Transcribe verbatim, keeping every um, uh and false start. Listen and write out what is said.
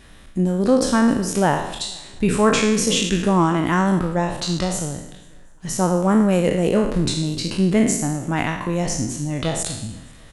in the little time that was left, before Teresa should be gone and Alan bereft and desolate, I saw the one way that lay open to me to convince them of my acquiescence in their destiny.